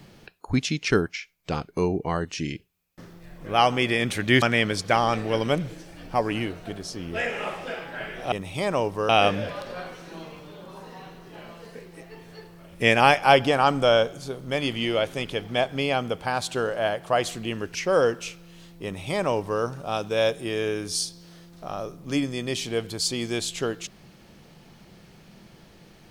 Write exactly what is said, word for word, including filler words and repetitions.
quechee church dot org. Allow me to introduce. My name is Don Willeman. How are you? Good to see you. Uh, in Hanover, um, and I again, I'm the. So many of you, I think, have met me. I'm the pastor at Christ Redeemer Church in Hanover uh, that is uh, leading the initiative to see this church.